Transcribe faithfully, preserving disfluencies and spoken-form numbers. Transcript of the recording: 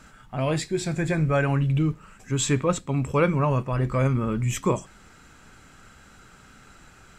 Alors est-ce que Saint-Etienne va aller en Ligue deux? Je sais pas, c'est pas mon problème, là on va parler quand même euh, du score.